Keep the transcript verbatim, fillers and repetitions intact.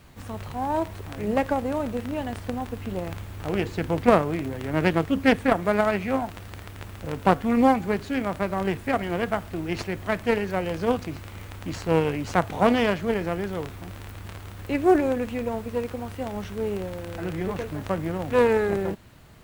en dix-neuf cent trente, l'accordéon est devenu un instrument populaire. Ah oui, à cette époque-là, oui. Il y en avait dans toutes les fermes, dans la région. Euh, pas tout le monde jouait dessus, mais enfin dans les fermes, il y en avait partout. Et ils se les prêtaient les uns les autres, ils, ils s'apprenaient à jouer les uns les autres. Hein. Et vous, le, le violon, vous avez commencé à en jouer euh, ah, le violon, je ne connais pas le violon. Le...